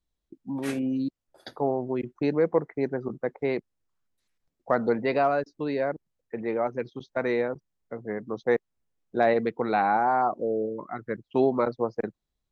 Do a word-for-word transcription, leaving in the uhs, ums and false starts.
muy, como muy firme porque resulta que cuando él llegaba a estudiar, él llegaba a hacer sus tareas, a hacer, no sé, la M con la A o hacer sumas o hacer